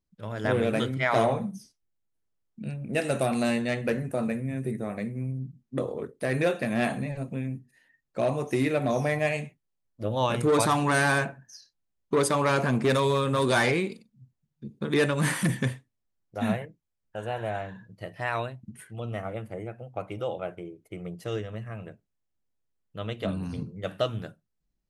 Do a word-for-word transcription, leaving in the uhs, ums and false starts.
Đúng rồi, làm rồi là mình tuân đánh theo đúng cáo. không? Ừ, nhất là toàn là nhà anh đánh toàn đánh thỉnh thoảng đánh đổ chai nước chẳng hạn ấy, hoặc là có một tí là máu me ngay. Đúng rồi, thua có. xong ra thua xong ra thằng kia nó nó gáy, nó điên không. Đấy, thật ra là thể thao ấy, môn nào em thấy là cũng có tí độ vào thì thì mình chơi nó mới hăng được, nó mới kiểu Ừ. mình nhập tâm được.